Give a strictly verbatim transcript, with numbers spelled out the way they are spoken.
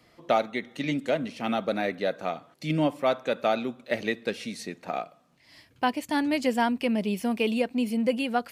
Target killing का निशाना बनाया गया था। तीनों अफराद का ताल्लुक अहले तशी से था। पाकिस्तान में जज़ाम के मरीजों के लिए अपनी जिंदगी वक्फ